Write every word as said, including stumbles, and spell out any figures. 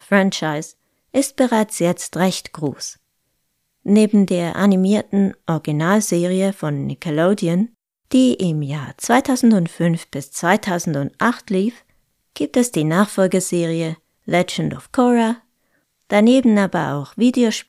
Franchise ist bereits jetzt recht groß. Neben der animierten Originalserie von Nickelodeon, die im Jahr zweitausendfünf bis zweitausendacht lief, gibt es die Nachfolgeserie Legend of Korra, daneben aber auch Videospiele